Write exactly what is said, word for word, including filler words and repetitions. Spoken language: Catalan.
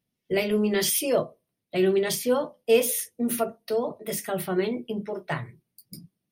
La il·luminació. La il·luminació és un factor d'escalfament important.